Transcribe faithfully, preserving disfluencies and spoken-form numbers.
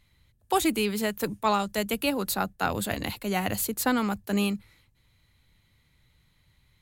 positiiviset palautteet ja kehut saattaa usein ehkä jäädä sitten sanomatta, niin